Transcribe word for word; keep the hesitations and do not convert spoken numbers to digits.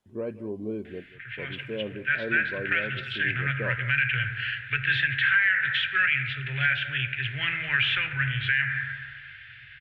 gradual movement that we found that that's, only that's by the President's decision. I'm not going to recommend it to him. But this entire experience of the last week is one more sobering example